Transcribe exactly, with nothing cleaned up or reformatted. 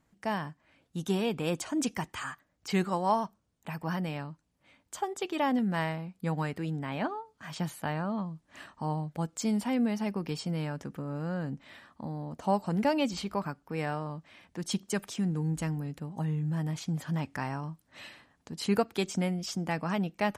그러니까 이게 내 천직 같아. 즐거워. 라고 하네요. 천직이라는 말 영어에도 있나요? 하셨어요. 어, 멋진 삶을 살고 계시네요, 두 분. 어, 더 건강해지실 것 같고요. 또 직접 키운 농작물도 얼마나 신선할까요? 또 즐겁게 지내신다고 하니까